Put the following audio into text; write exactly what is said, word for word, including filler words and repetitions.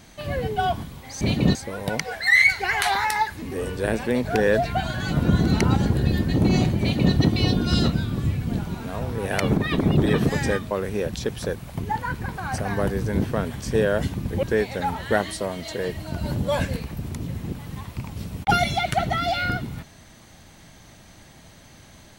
So danger has been cleared. Now we have barefooted ball here, chipset. Somebody's in front here, dictate and grabs onto it.